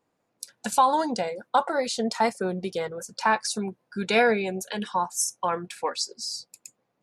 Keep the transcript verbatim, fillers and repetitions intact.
The following day, Operation Typhoon began with attacks from Guderian's and Hoth's armed forces.